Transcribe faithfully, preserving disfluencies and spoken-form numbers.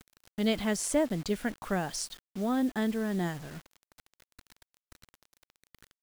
And it has seven different crusts, one under another.